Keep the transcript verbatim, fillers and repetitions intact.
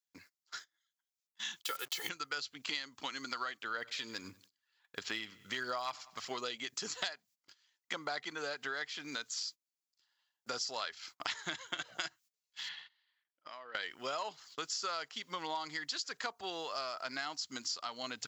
try to train them the best we can, point them in the right direction, and if they veer off before they get to that, come back into that direction, that's that's life. All right. Well, let's uh, keep moving along here. Just a couple uh, announcements I wanted to